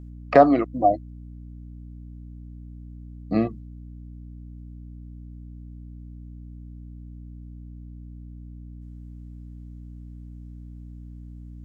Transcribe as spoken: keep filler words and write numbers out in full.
كمل قول معاك. مم.